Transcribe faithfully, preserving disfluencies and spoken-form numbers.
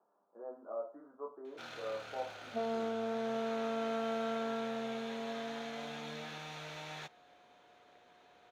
and then uh, three people pay the fourth